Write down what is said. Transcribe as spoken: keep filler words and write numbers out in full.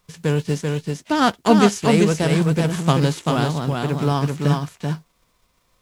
spirited, spirited. But obviously, but obviously we're going to have a bit of fun as well, and a bit of laughter.